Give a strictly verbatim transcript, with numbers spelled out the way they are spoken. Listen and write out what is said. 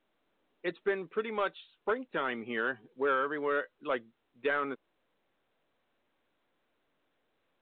it's been pretty much springtime here, where everywhere, like down